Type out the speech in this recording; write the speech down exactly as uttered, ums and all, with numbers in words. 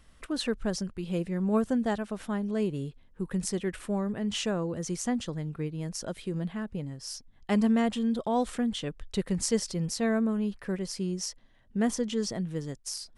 It was her present behavior more than that of a fine lady who considered form and show as essential ingredients of human happiness, and imagined all friendship to consist in ceremony, courtesies, messages, and visits.